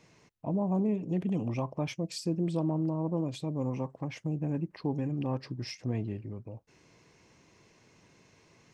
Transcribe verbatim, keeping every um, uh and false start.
Ama hani ne bileyim uzaklaşmak istediğim zamanlarda mesela ben uzaklaşmayı denedik çoğu benim daha çok üstüme geliyordu.